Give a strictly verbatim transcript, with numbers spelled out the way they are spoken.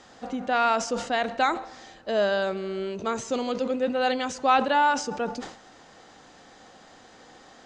Partita sofferta, ehm, ma sono molto contenta della mia squadra, soprattutto